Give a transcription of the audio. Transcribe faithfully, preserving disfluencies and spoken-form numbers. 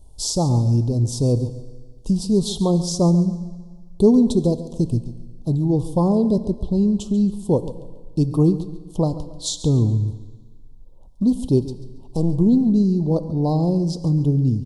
sighed and said, "Theseus, my son, go into that thicket, and you will find at the plane tree foot a great flat stone. Lift it, and bring me what lies underneath."